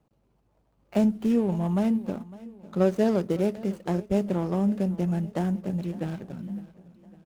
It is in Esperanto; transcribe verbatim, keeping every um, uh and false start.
En tiu momento Klozelo direktis al Petro longan demandantan rigardon.